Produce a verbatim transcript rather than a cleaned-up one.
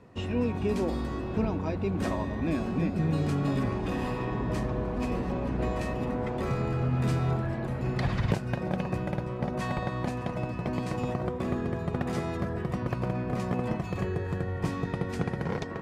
白いけどプラン変えてみたら分かるね。ね。